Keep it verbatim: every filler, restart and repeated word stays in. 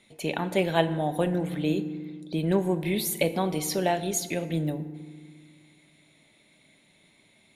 été intégralement renouvelés, les nouveaux bus étant des Solaris Urbino.